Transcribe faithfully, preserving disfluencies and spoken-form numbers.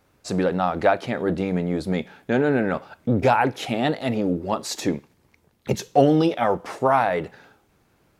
To be like, nah, God can't redeem and use me. No, no, no, no. God can and he wants to. It's only our pride